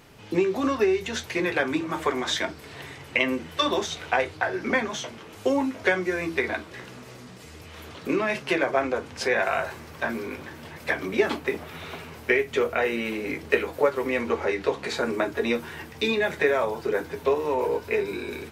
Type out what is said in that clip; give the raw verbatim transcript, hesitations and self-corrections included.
Ninguno de ellos tiene la misma formación. En todos hay al menos un cambio de integrante. No es que la banda sea tan cambiante. De hecho, hay, de los cuatro miembros hay dos que se han mantenido inalterados durante todo el,